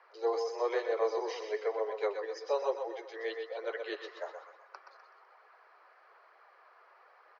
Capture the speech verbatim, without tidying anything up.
для восстановления разрушенной экономики Афганистана будет иметь энергетика.